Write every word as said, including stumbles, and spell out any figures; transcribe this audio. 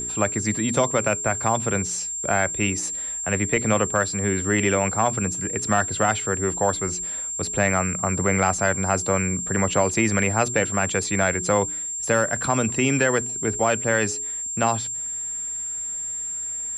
Like, as you, you talk about that, that confidence uh, piece, and if you pick another person who's really low in confidence, it's Marcus Rashford, who of course was was playing on, on the wing last night and has done pretty much all season when he has played for Manchester United. So is there a common theme there with, with wide players not